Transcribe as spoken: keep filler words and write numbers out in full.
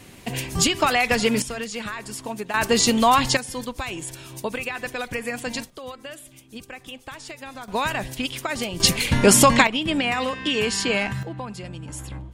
de colegas de emissoras de rádios convidadas de norte a sul do país. Obrigada pela presença de todas e para quem está chegando agora, fique com a gente. Eu sou Karine Mello e este é o Bom Dia Ministro.